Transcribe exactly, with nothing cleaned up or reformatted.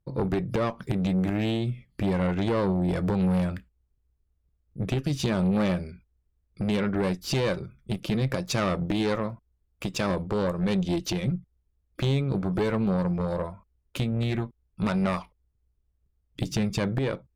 obedok i digri pieraryo wiye abongwen. Giki ceng angwen, nino dwe acel i kine ka cawa abiro ki cawa aboro me dieceng, piny obedo muro muro ki ngido manok. I ceng cabit